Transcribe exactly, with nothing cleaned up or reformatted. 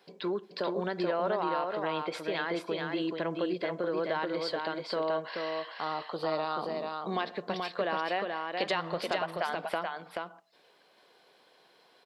tutto, una di loro ha problemi intestinali, quindi per un po' di tempo dovevo darle soltanto uh, cos'era, uh, cos'era un marchio particolare, un marchio particolare che già costa, che già abbastanza. abbastanza.